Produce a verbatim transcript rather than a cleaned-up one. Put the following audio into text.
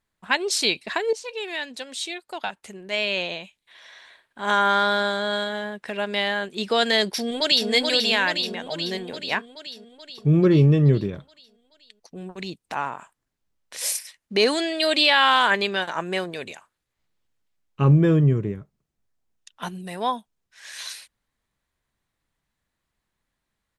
한식. 한식이면 좀 쉬울 것 같은데. 아, 그러면 이거는 국물이 있는 요리야 아니면 없는 요리야? 국물이 있는 요리야. 국물이 있다. 매운 요리야 아니면 안 매운 요리야? 안 매운 요리야. 안 매워?